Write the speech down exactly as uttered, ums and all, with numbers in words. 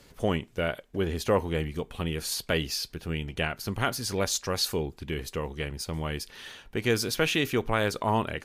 point that with a historical game you've got plenty of space between the gaps, and perhaps it's less stressful to do a historical game in some ways, because especially if your players aren't